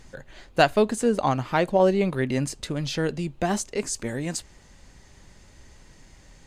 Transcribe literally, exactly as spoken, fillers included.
that focuses on high quality ingredients to ensure the best experience.